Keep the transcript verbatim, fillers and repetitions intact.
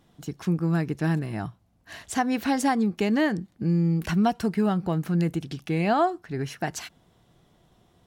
이제 궁금하기도 하네요. 삼이팔사님께는 음, 단마토 교환권 보내드릴게요. 그리고 휴가 잘